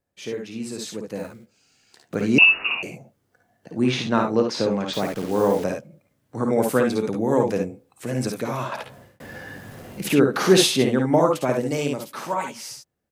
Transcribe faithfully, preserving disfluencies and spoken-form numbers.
share Jesus with them. But he is saying that we should not look so much like the world, that we're more friends with the world than friends of God. If you're a Christian, you're marked by the name of Christ.